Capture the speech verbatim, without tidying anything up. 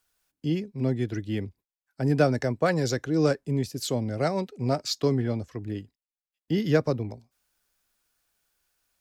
и многие другие. А недавно компания закрыла инвестиционный раунд на сто миллионов рублей. И я подумал,